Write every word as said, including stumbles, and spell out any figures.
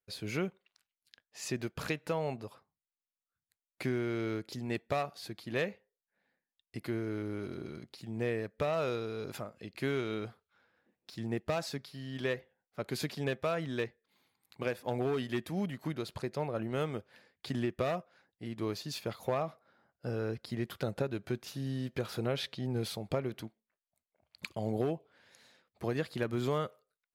ce jeu, c'est de prétendre que qu'il n'est pas ce qu'il est et que qu'il n'est pas, enfin, euh, et que euh, qu'il n'est pas ce qu'il est, enfin que ce qu'il n'est pas, il l'est. Bref, en gros, il est tout. Du coup, il doit se prétendre à lui-même qu'il l'est pas, et il doit aussi se faire croire euh, qu'il est tout un tas de petits personnages qui ne sont pas le tout. En gros, on pourrait dire qu'il a besoin